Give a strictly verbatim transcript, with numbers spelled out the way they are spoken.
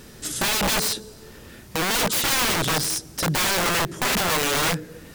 for this, it may challenge us today in an important area,